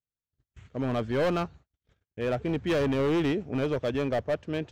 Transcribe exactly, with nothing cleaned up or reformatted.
kama unavyoona. E, lakini pia eneo hili unaweza ukajenga apartment